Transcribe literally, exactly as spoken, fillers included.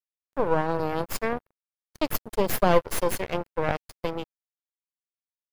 A wrong answer. Takes them to a slide that says they're incorrect. They need